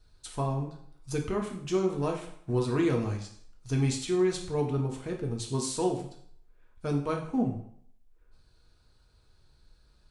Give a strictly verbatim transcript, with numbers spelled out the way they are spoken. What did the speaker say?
found, the perfect joy of life was realized, the mysterious problem of happiness was solved. And by whom?